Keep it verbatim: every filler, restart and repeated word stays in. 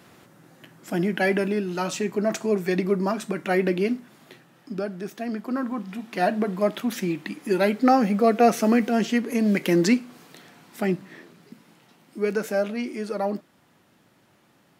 Fine, he tried early. Last year he could not score very good marks, but tried again. But this time he could not go through C A T, but got through C E T. Right now he got a summer internship in McKinsey. Fine, where the salary is around